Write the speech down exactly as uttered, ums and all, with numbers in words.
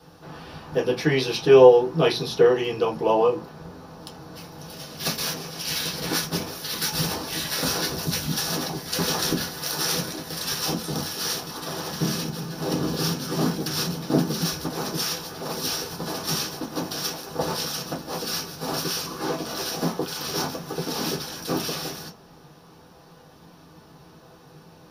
and the trees are still nice and sturdy and don't blow out.